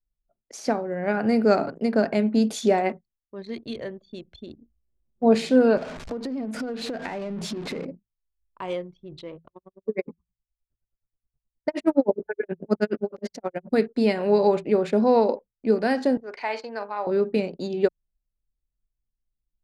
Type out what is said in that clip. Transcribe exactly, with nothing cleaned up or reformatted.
小人儿啊，那个那个 M B T I，我是 E N T P。我是我之前测的是 I N T J。I N T J。对，但是我的人我的我的小人会变，我我有时候有段阵子开心的话，我又变 E，